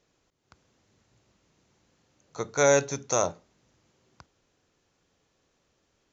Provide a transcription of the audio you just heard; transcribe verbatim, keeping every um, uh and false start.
какая ты та